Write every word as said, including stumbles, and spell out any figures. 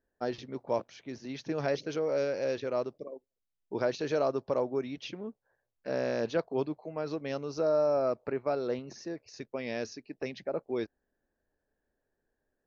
mais de mil corpos que existem, o resto é, é gerado para o resto é gerado por algoritmo, é, de acordo com mais ou menos a prevalência que se conhece que tem de cada coisa.